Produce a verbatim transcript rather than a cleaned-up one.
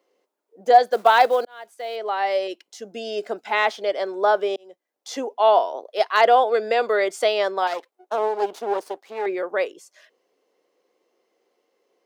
Does the Bible not say, like, to be compassionate and loving to all? I don't remember it saying, like, only to a superior race.